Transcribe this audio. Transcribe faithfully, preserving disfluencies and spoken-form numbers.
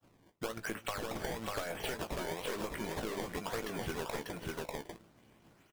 One could find one by a certain or looking through old acquaintances.